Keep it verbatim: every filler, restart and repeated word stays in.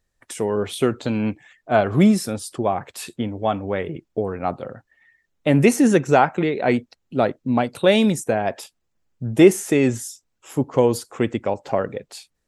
or certain uh, reasons to act in one way or another. And this is exactly, I like my claim is that this is Foucault's critical target.